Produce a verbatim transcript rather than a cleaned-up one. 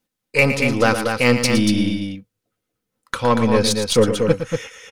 anti-left, anti-communist sort of